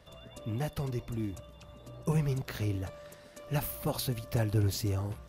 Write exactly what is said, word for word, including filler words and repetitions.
N'attendez plus. Oemencrill, la force vitale de l'océan,